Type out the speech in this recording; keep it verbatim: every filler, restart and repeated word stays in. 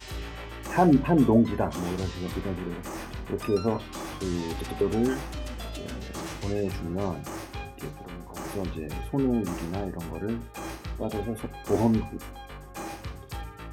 한, 한 동지당 뭐 이런 식으로 이런 식으로 이렇게 해서 그 제트백을 보내주면 그럼 거기서 이제 손해율이나 이런 거를 따져서 보험